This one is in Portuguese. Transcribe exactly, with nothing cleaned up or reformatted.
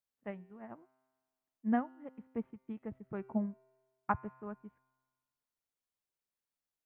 traindo ela. Não especifica se foi com a pessoa que